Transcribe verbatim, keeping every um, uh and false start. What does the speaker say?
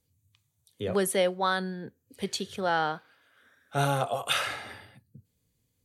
Yep. Was there one particular? Uh,